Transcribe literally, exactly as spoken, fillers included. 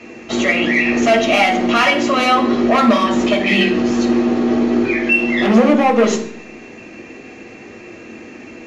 such as potting soil or moss can be used. And what about those